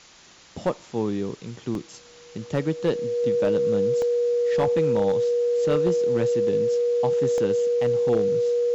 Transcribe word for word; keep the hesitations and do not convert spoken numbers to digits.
portfolio includes integrated developments, shopping malls, serviced residence, offices and homes.